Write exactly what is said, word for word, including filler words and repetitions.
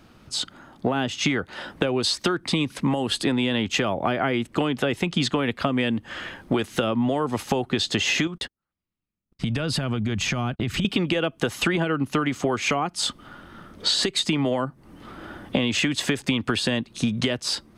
last year. That was thirteenth most in the N H L. I, I going to, I think he's going to come in with uh, more of a focus to shoot. He does have a good shot. If he can get up to three hundred thirty-four shots, sixty more, and he shoots fifteen percent, he gets